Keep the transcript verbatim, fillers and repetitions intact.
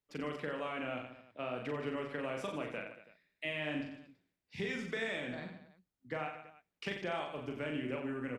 to North Carolina, uh, Georgia, North Carolina, something like that. And his band okay. got kicked out of the venue that we were going to